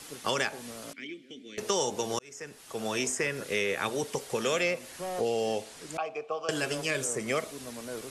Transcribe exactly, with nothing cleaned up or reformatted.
Ahora, hay un poco de todo, como dicen, como dicen eh, a gustos colores, o hay de todo en la viña del Señor.